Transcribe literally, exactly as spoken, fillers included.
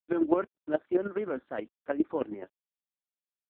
Leavenworth nació en Riverside, California.